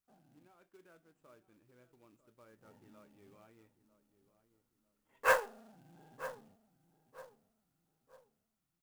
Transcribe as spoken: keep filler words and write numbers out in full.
You're not a good advertisement, whoever wants to buy a doggy like you, are you?